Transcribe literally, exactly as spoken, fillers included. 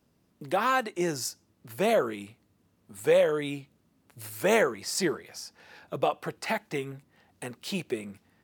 God is very, very, very serious about protecting and keeping